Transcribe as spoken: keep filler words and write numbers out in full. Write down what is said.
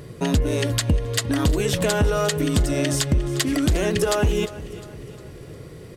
Now which kind love be this? You enjoy it.